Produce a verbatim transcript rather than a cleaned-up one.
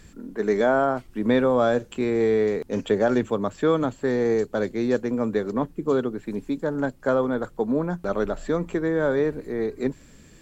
delegada primero va a haber que entregar la información hace, para que ella tenga un diagnóstico de lo que significan las, cada una de las comunas, la relación que debe haber eh, entre